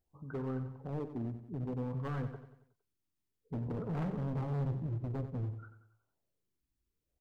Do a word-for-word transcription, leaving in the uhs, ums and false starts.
govern society in their own right, with their own endowment and possessions.